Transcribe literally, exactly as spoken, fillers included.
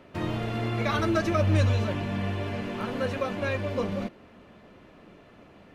एक आनंदाची बातमी आहे तुझ्यासाठी. आनंदाची बातमी ऐकून भरपूर